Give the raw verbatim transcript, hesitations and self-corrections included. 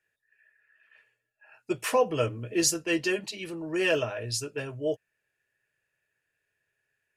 The problem is that they don't even realize that they're walking